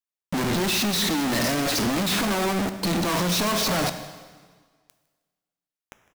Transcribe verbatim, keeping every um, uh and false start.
De plysje skyn de earste minsken oan dy't noch in selsstraf